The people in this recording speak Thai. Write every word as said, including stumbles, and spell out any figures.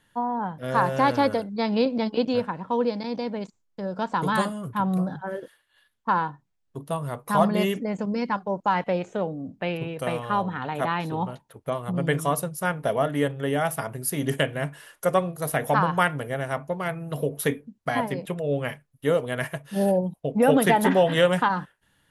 อ่าเอค่ะใช่ใช่จะออย่างนี้อย่างนี้ดีค่ะถ้าเขาเรียนได้ได้ใบเซอร์ก็สามารถถูกต้องทถูกต้องำเอ่อค่ะถูกต้องครับคอร์สทำเรนี้ เรซูเม่ทำโปรไฟล์ไปส่งไปถูกต้องไปเข้ามหาลัครับยได้เนาะส่วนมากถูกต้องครัอืมบมันเป็นคอร์สสั้นๆแต่ว่าเรียนระยะสามถึงสี่เดือนนะก็ต้องอาศัยความมุ่งมั่นค่ะเหมือนกันนะครับประมาณหกสิบแปใช่ดสิบชั่วโมงอ่ะเยอะเหมือนกันนะ โอ้ หกเยอะหกสิบชั่วเหมือนกันนะ โมงเยอะไหม ค่ะ